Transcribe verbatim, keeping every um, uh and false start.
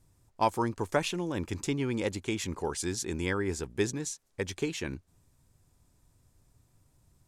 offering professional and continuing education courses in the areas of business, education,